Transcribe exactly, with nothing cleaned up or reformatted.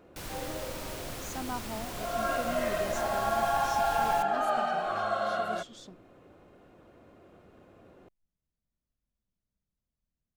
Saint-Maran est une commune d'Espagne située à Mascaraque, chez les Sousson.